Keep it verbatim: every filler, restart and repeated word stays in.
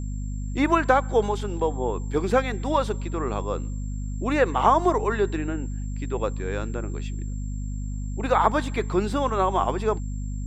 입을 닫고 무슨 뭐, 뭐 병상에 누워서 기도를 하건 우리의 마음을 올려드리는 기도가 되어야 한다는 것입니다. 우리가 아버지께 건성으로 나가면 아버지가